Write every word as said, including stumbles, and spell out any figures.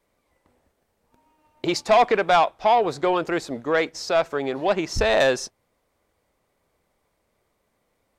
he's talking about, Paul was going through some great suffering, and what he says,